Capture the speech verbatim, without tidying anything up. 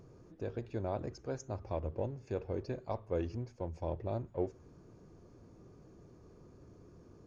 Der Regionalexpress nach Paderborn fährt heute abweichend vom Fahrplan auf